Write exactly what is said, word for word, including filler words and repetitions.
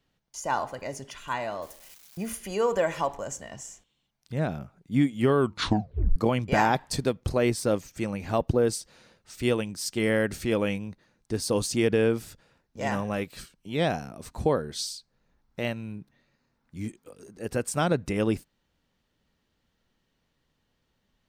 self, like as a child, you feel their helplessness. Yeah. You, you're going back yeah. to the place of feeling helpless, feeling scared, feeling dissociative. Yeah. You know, like, yeah, of course. And you, that's not a daily